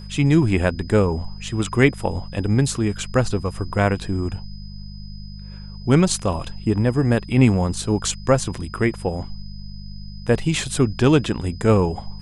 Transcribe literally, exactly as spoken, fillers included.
She knew he had to go. She was grateful and immensely expressive of her gratitude. Wemyss thought he had never met anyone so expressively grateful. That he should so diligently go,